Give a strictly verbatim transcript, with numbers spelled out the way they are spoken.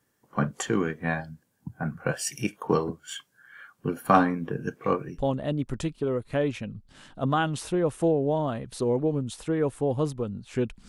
zero point two again and press equals, we'll find that the property upon any particular occasion, a man's three or four wives or a woman's three or four husbands should